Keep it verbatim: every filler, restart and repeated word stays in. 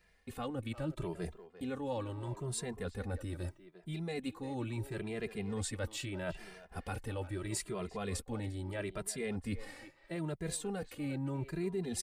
fa una vita altrove. Il ruolo non consente alternative. Il medico o l'infermiere che non si vaccina, a parte l'ovvio rischio al quale espone gli ignari pazienti, è una persona che non crede nel